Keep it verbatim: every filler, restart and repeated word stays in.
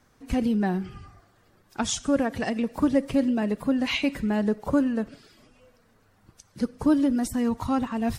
كلمة. أشكرك لأجل كل كلمة، لكل حكمة، لكل لكل ما سيقال على